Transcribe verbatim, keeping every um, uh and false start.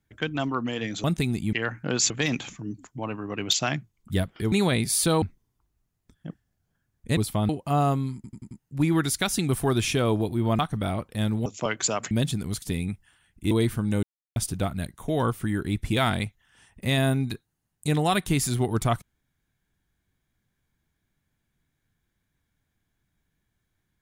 A good number of meetings. One thing that you hear is event from what everybody was saying. Yep. Anyway, so yep. It was fun. Um, we were discussing before the show what we want to talk about, and one folks up mentioned that was seeing away from Node.js to dot net Core for your A P I, and in a lot of cases, what we're talking